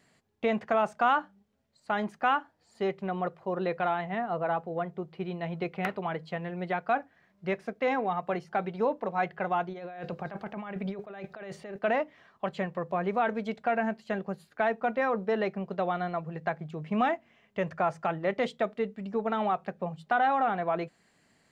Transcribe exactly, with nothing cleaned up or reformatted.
Tenth class का science का set number four लेकर आए हैं। अगर आप वन टू थ्री नहीं देखे हैं तो हमारे चैनल में जाकर देख सकते हैं, वहां पर इसका वीडियो प्रोवाइड करवा दिया गया है। तो फटाफट हमारे वीडियो को लाइक करें, शेयर करें और चैनल पर पहली बार विजिट कर रहे हैं तो चैनल को सब्सक्राइब कर दें और बेल आइकन को दबाना ना भूलें, ताकि जो भी मैं टेंथ क्लास का लेटेस्ट अपडेट वीडियो बनाऊँ आप तक पहुँचता रहे और आने वाली